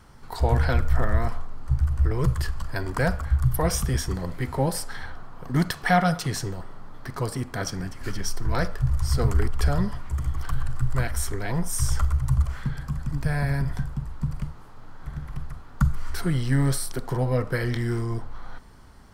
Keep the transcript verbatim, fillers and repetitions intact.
call helper root, and then first is none because root parent is none because it does not exist, right? So return max length, then to use the global value